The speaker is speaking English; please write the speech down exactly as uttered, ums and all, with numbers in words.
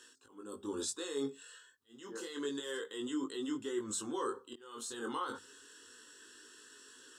coming up doing his thing, and you yeah. came in there and you and you gave him some work. You know what I'm saying? And my